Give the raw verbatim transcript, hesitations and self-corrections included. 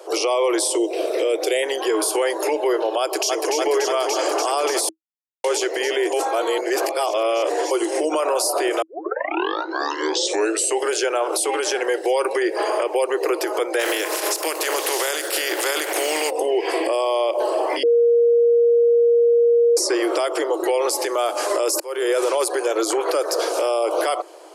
Održavali su treninge u svojim klubovima, matičnim klubovima, ali su također bili na polju humanosti, na svojim sugrađanima i borbi, borbi protiv pandemije. Sport ima tu veliki, veliku ulogu i se i u takvim okolnostima stvorio jedan ozbiljan rezultat kako